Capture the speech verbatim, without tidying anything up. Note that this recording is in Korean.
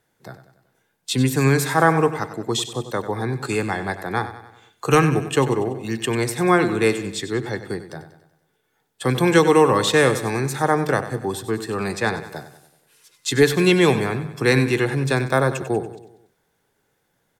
짐승을 사람으로 바꾸고 싶었다고 한 그의 말 맞다나 그런 목적으로 일종의 생활 의례 준칙을 발표했다. 전통적으로 러시아 여성은 사람들 앞에 모습을 드러내지 않았다. 집에 손님이 오면 브랜디를 한 잔 따라주고